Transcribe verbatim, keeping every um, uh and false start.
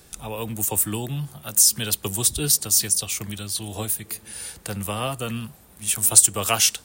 aber irgendwo verflogen. Als mir das bewusst ist, dass es jetzt doch schon wieder so häufig dann war, dann bin ich schon fast überrascht,